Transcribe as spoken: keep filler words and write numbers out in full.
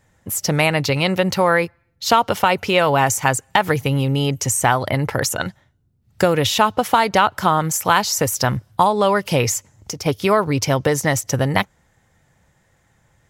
To managing inventory, Shopify P O S has everything you need to sell in person. Go to shopify.com slash system, all lowercase, to take your retail business to the next.